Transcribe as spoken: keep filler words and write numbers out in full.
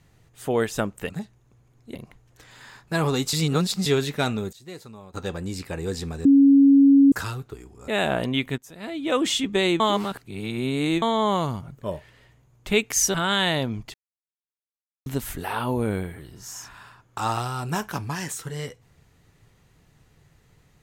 for something、ね、なるほど。いちにちのにじゅうよじかんのうちでその例えばにじからよじまで使うということだ。Yeah, and you could say, hey, Yoshi baby, mama, give on. Oh. Take some time to the flowers. あー、なんか前それ